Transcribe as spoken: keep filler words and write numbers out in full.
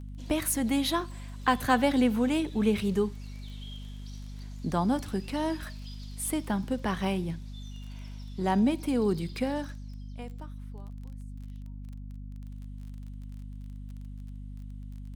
perce déjà à travers les volets ou les rideaux. Dans notre cœur, c'est un peu pareil. La météo du cœur est parfois